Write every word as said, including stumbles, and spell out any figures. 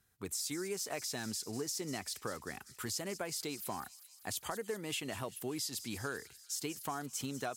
with SiriusXM's Listen Next program, presented by State Farm. As part of their mission to help voices be heard, State Farm teamed up